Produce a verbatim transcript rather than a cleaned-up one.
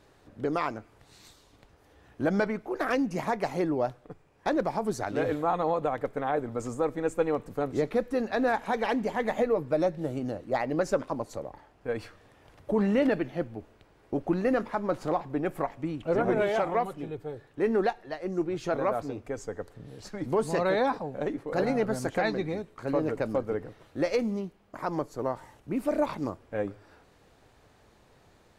بمعنى لما بيكون عندي حاجه حلوه انا بحافظ عليها. لا المعنى واضح يا كابتن عادل، بس الظاهر في ناس ثانيه ما بتفهمش. يا كابتن انا حاجه عندي حاجه حلوه في بلدنا هنا، يعني مثلا محمد صلاح ايوه كلنا بنحبه وكلنا محمد صلاح بنفرح بيه، بيشرفني لانه لا لانه بيشرفني. الكاس يا كابتن بص ريحه ايوه خليني بس اكمل خليني اكمل اتفضل يا كابتن. لاني محمد صلاح بيفرحنا ايوه